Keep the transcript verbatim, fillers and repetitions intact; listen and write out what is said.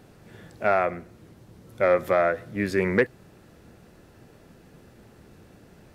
um, of uh, using mixed